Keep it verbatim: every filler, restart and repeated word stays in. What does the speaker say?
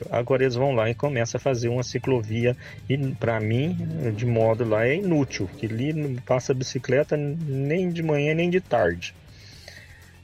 Agora eles vão lá e começam a fazer uma ciclovia, e para mim, de modo lá, é inútil, que ali não passa bicicleta nem de manhã nem de tarde.